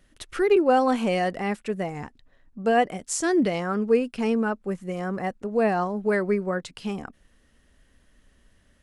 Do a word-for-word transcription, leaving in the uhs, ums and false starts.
pretty well ahead after that, but at sundown we came up with them at the well where we were to camp.